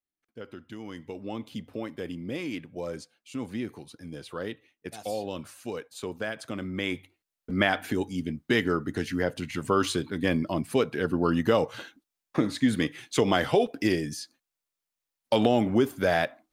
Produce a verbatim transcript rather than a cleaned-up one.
that they're doing. But one key point that he made was there's no vehicles in this, right? It's yes. all on foot. So that's going to make the map feel even bigger because you have to traverse it again on foot everywhere you go. Excuse me. So my hope is, along with that,